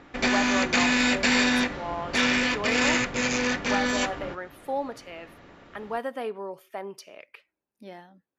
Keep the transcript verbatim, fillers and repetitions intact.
whether or not it was enjoyable, whether they were informative, and whether they were authentic. Yeah.